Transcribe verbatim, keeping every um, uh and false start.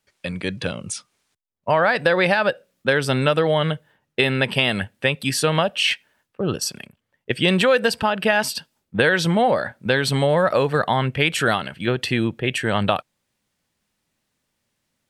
and good tones. All right, there we have it. There's another one in the can. Thank you so much for listening. If you enjoyed this podcast, there's more. There's more over on Patreon. If you go to patreon dot com